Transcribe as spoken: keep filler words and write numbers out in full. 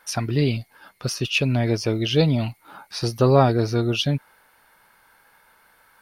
Ассамблеи, посвященная разоружению, создала разоруженческую